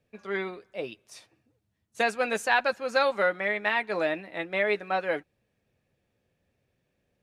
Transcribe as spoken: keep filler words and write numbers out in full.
through eight. It says, when the Sabbath was over, Mary Magdalene and Mary, the mother of